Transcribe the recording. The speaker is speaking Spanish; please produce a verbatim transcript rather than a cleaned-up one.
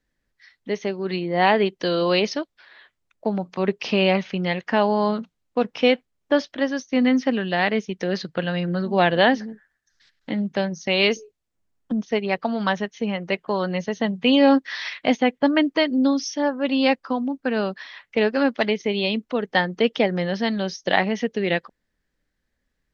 de seguridad y todo eso, como porque al fin y al cabo, ¿por qué los presos tienen celulares y todo eso? Por lo mismo guardas. Ujú. Entonces, sería como más exigente con ese sentido. Exactamente, no sabría cómo, pero creo que me parecería importante que al menos en los trajes se tuviera